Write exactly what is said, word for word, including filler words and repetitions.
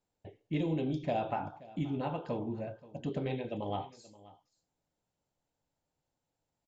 Era una mica a part i donava cabuda a tota mena de malalts.